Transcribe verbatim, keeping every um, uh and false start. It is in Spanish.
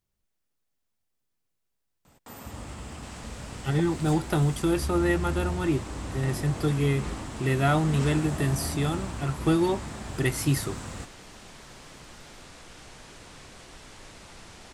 A mí me gusta mucho eso de matar o morir. Eh, siento que le da un nivel de tensión al juego preciso.